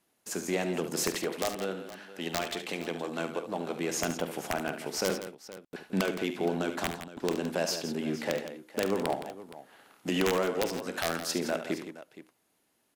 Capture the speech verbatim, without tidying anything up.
This is the end of the City of London. The United Kingdom will no longer be a centre for financial services. No people, no company will invest in the U K. They were wrong. The euro wasn't the currency that people